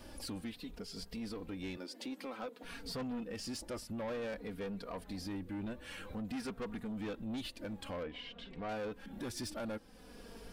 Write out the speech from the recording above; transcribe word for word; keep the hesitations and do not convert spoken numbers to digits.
zu wichtig, dass es diese oder jenes Titel hat, sondern es ist das neue Event auf die Seebühne und dieses Publikum wird nicht enttäuscht, weil das ist eine